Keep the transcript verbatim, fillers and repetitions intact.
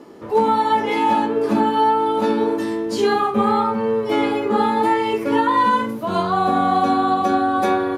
Qua đêm thâu chờ mong ngày mai khát vọng.